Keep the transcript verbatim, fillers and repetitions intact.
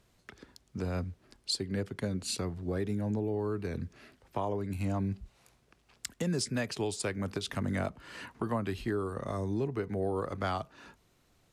the significance of waiting on the Lord and following Him. In this next little segment that's coming up, we're going to hear a little bit more about